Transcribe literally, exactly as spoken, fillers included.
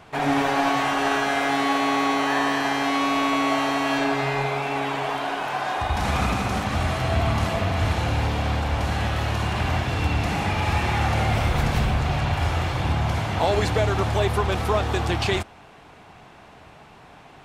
Always better to play from in front than to chase.